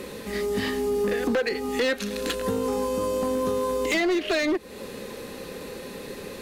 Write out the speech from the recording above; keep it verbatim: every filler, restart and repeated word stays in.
But if anything